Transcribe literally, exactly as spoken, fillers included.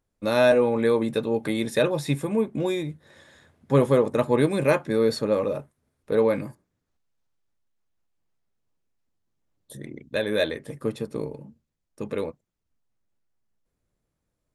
Leo Vita tuvo que irse, algo así, fue muy, muy, bueno, fue, transcurrió muy rápido eso, la verdad. Pero bueno, sí, dale, dale, te escucho tu, tu pregunta.